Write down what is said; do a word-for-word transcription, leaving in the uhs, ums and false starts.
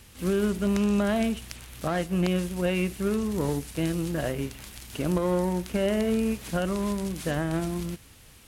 through the mash, fighting his way through oak and ice. Kimbo K cuddled down.